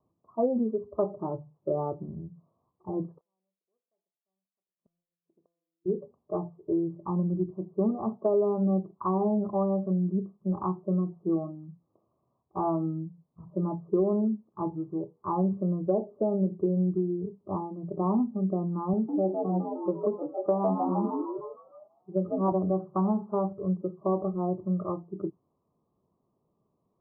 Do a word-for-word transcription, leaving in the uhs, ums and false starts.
Teil dieses Podcasts werden. Als dass ich eine Meditation erstelle mit allen euren liebsten Affirmationen. Ähm, Affirmationen, also so einzelne Sätze, mit denen du deine Gedanken und dein Mindset ganz bewusst steuern kannst. Wir sind gerade in der Schwangerschaft und zur Vorbereitung auf die Geburt.